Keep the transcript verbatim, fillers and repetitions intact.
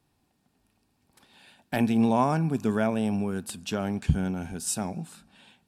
And in line with the rallying words of Joan Kirner herself,